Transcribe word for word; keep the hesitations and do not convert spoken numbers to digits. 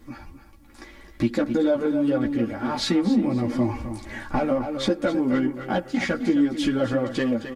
Pick-up de l'avenir avec les gars. Ah, c'est vous, mon enfant. Alors, c'est à vous, un petit châtelier au-dessus de la jarretière.